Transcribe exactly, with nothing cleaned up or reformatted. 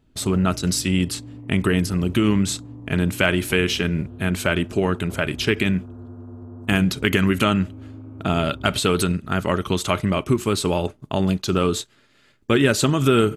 So in nuts and seeds and grains and legumes, and in fatty fish and, and fatty pork and fatty chicken. And again, we've done uh, episodes and I have articles talking about P U F A, so I'll I'll link to those. But yeah, some of the